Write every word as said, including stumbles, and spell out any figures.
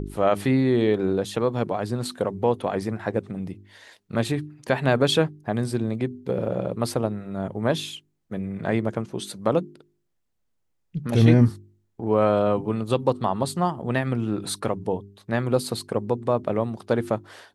ففي الشباب هيبقوا عايزين سكرابات وعايزين حاجات من دي. ماشي. فاحنا يا باشا هننزل نجيب آه، مثلا قماش من اي مكان في وسط البلد. ماشي. تمام. و... ونظبط مع مصنع ونعمل سكرابات، نعمل لسه سكرابات بقى بألوان مختلفة،